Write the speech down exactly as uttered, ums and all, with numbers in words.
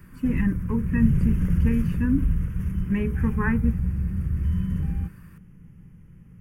and authentication may provide it